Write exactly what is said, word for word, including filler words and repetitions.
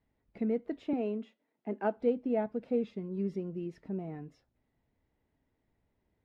Commit the change and update the application using these commands.